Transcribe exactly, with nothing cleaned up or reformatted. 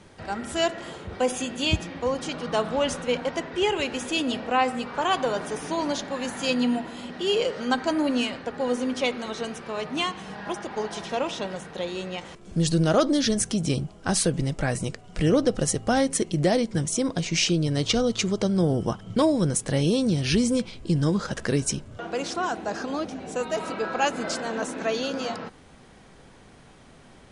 Концерт, посидеть, получить удовольствие. Это первый весенний праздник, порадоваться солнышку весеннему и накануне такого замечательного женского дня просто получить хорошее настроение. Международный женский день – особенный праздник. Природа просыпается и дарит нам всем ощущение начала чего-то нового, нового настроения, жизни и новых открытий. Пришла отдохнуть, создать себе праздничное настроение.